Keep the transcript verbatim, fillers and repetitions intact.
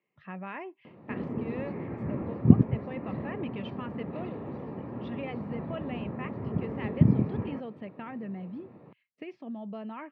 travail parce que c'était pas pas que c'était pas important, mais que je pensais pas je réalisais pas l'impact que ça avait sur tous les autres secteurs de ma vie. Tu sais, sur mon bonheur